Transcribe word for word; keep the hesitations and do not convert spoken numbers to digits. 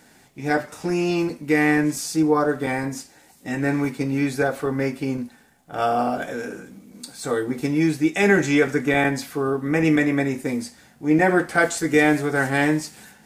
You have clean GANs, seawater GANs, and then we can use that for making, uh, sorry, we can use the energy of the GANs for many, many, many things. We never touch the GANs with our hands.